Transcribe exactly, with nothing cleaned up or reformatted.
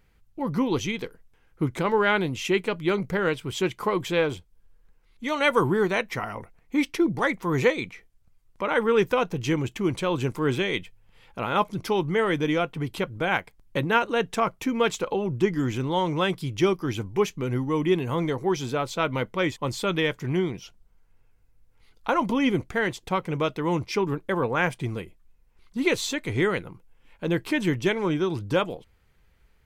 or ghoulish either, who'd come around and shake up young parents with such croaks as, "You'll never rear that child. He's too bright for his age." But I really thought that Jim was too intelligent for his age, and I often told Mary that he ought to be kept back, and not let talk too much to old diggers and long lanky jokers of bushmen who rode in and hung their horses outside my place on Sunday afternoons. I don't believe in parents talking about their own children everlastingly. You get sick of hearing them, and their kids are generally little devils.